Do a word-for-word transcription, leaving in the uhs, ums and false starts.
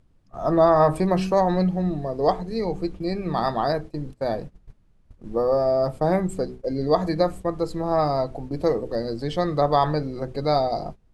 انا في مشروع منهم لوحدي، وفي اتنين مع معايا التيم بتاعي. ب- فاهم في ال- اللي لوحدي ده في مادة اسمها كمبيوتر اورجانيزيشن، ده بعمل كده